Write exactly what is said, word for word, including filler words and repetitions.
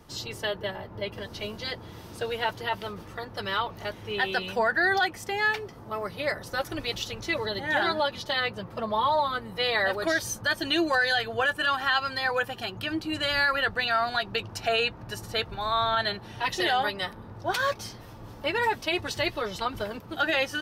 she said that they couldn't change it, so we have to have them print them out at the at the porter like stand while we're here. So that's going to be interesting too. We're going to yeah. get our luggage tags and put them all on there. Of which, course, that's a new worry. Like, what if they don't have them there? What if I can't give them to you there? We had to bring our own like big tape just to tape them on. And actually, you know, I didn't bring that. What? They better have tape or staplers or something. Okay, so